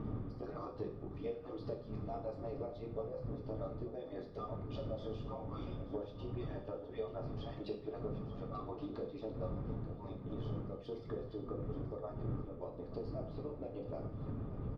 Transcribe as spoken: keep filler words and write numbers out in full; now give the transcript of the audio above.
Stereotypów. Jednym z takich dla nas najbardziej bolesnym stereotypem jest to, że nasze szkoły właściwie traktują nas wszędzie, którego się sprzedało kilkadziesiąt lat temu i że to wszystko jest tylko użytkowanie bezrobotnych. To jest absolutna nieprawda.